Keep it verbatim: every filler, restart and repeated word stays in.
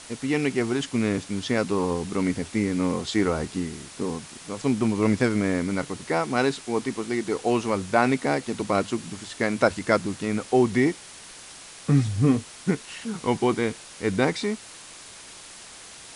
πηγαίνουν και βρίσκουν στην ουσία το προμηθευτή ενός ήρωα εκεί, το, το, αυτό που τον προμηθεύει με, με ναρκωτικά. Μ' αρέσει που ο τύπος λέγεται Oswald Danica και το παρατσούκι του φυσικά είναι τα αρχικά του και είναι ο ντι. Οπότε εντάξει.